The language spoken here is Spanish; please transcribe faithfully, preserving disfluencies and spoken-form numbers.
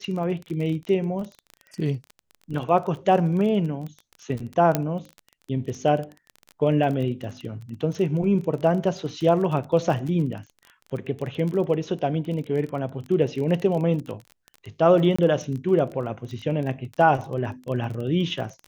próxima vez que meditemos, sí, nos va a costar menos sentarnos y empezar con la meditación. Entonces es muy importante asociarlos a cosas lindas, porque por ejemplo, por eso también tiene que ver con la postura. Si vos en este momento te está doliendo la cintura por la posición en la que estás, o las, o las rodillas,